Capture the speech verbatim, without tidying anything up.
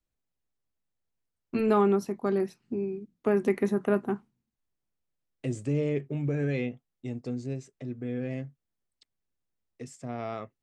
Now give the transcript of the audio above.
No, no sé cuál es. Mm, Pues, ¿de qué se trata? Es de un bebé y entonces el bebé está